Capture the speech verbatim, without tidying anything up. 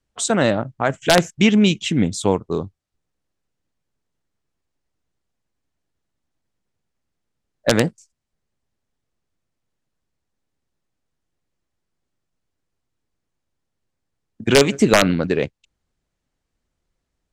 Baksana ya. Half-Life bir mi iki mi sordu. Evet. Gravity Gun mı direkt?